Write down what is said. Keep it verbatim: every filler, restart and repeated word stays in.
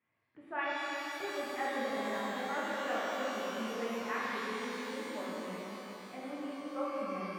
Besides, it was evident enough that Arthur felt guilty in the way he acted with his new employer, and when he spoke to him